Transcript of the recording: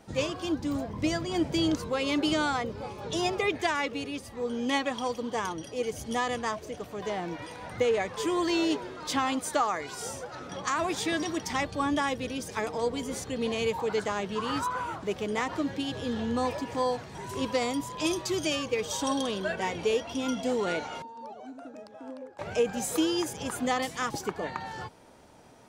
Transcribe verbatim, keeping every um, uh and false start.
They can do billion things way and beyond, and their diabetes will never hold them down. It is not an obstacle for them. They are truly child stars. Our children with type one diabetes are always discriminated for their diabetes. They cannot compete in multiple events, and today they're showing that they can do it. A disease is not an obstacle.